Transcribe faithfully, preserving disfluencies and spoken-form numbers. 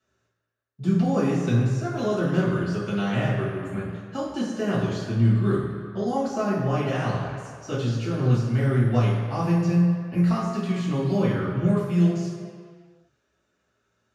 Du Bois and several other members of the Niagara movement helped establish the new group, alongside white allies such as journalist Mary White Ovington and constitutional lawyer Moorfields